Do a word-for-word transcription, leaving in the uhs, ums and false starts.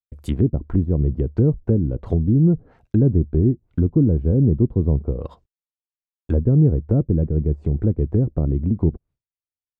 activés par plusieurs médiateurs tels la thrombine, l'A D P, le collagène et d'autres encore. La dernière étape est l'agrégation plaquettaire par les glycoprotéines.